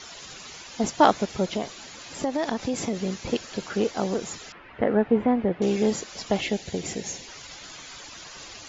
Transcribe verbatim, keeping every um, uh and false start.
As part of the project, seven artists have been picked to create artworks that represent the various special places.